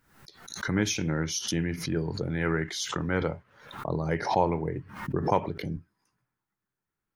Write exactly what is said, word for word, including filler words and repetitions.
Commissioners Jimmy Field and Eric Skrmetta are like Holloway, Republican.